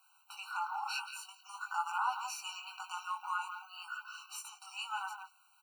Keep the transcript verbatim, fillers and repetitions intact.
Три хороших цветных ковра висели неподалеку от них, стыдливо